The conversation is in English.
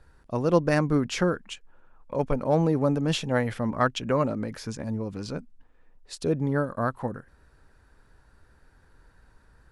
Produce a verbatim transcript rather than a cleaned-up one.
A little bamboo church, open only when the missionary from Archidona makes his annual visit, stood near our quarter.